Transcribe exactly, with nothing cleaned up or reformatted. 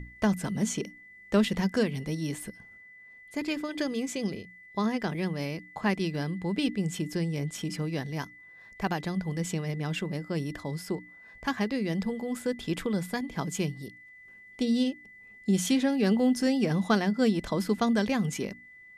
到怎么写，都是他个人的意思。在这封证明信里，王海港认为快递员不必摒弃尊严祈求原谅，他把张彤的行为描述为恶意投诉，他还对圆通公司提出了三条建议。第一，以牺牲员工尊严换来恶意投诉方的谅解，